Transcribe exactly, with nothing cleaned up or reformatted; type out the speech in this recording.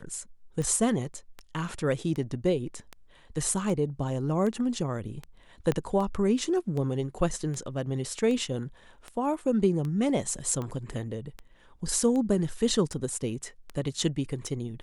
The Senate, after a heated debate, decided by a large majority that the cooperation of women in questions of administration, far from being a menace as some contended, was so beneficial to the state that it should be continued.